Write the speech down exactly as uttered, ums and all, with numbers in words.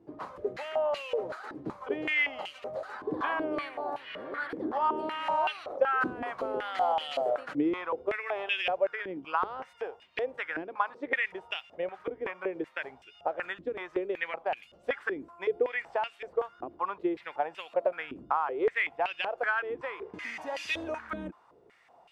four, three, మీరు ఒక్కరు కూడా వేయలేదు కాబట్టి నేను లాస్ట్ టెన్ సెకండ్ అంటే మనిషికి రెండు ఇస్తా, మీ ముగ్గురికి రెండు రెండు ఇస్తా రింగ్స్. అక్కడ నిల్చొని వేసేయండి, ఎన్ని పడతాయి అన్ని. సిక్స్ రింగ్స్, నీ టూ రింగ్స్ ఛాన్స్ తీసుకో. అప్పటి నుంచి వేసినావు, కనీసం ఒకటన్నా వేసేయి, చాలా జాగ్రత్తగా వేసేయి.